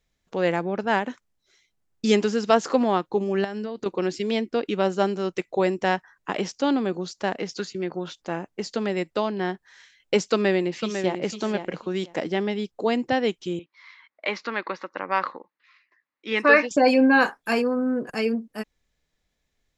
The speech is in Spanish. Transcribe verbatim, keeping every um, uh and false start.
poder abordar. Y entonces vas como acumulando autoconocimiento y vas dándote cuenta, ah, esto no me gusta, esto sí me gusta, esto me detona, esto me beneficia, esto me perjudica. Ya me di cuenta de que esto me cuesta trabajo. Y ¿Sabes entonces, que hay una, hay un, hay un,